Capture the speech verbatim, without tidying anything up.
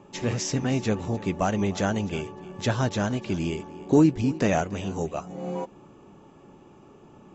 रहस्यमय जगहों के बारे में जानेंगे जहां जाने के लिए कोई भी तैयार नहीं होगा।